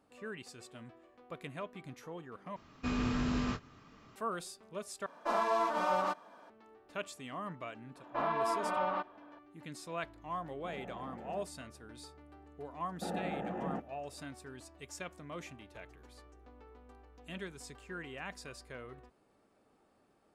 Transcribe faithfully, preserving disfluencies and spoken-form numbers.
security system, but can help you control your home. First, let's start. Touch the arm button to arm the system. You can select arm away to arm all sensors, or arm stay to arm all sensors except the motion detectors. Enter the security access code